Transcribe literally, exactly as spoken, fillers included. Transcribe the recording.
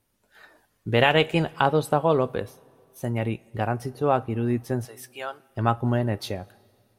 Berarekin ados dago Lopez, zeinari garrantzitsuak iruditzen zaizkion emakumeen etxeak.